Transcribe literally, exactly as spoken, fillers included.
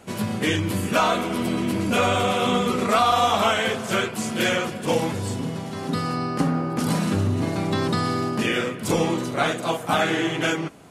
In Flandern reitet der Tod. Der Tod reitet auf einem